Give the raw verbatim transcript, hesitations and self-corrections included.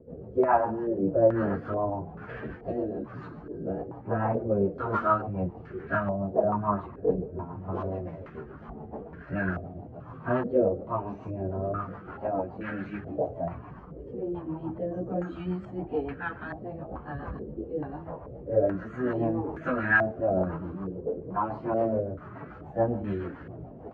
假日礼拜日的时候，是来回坐高铁到彰化区，然后这样，他就有放心了，然后叫我进去比赛。所以你得冠军是给爸爸最好的一个，对，就是送他的礼物，然后希望身体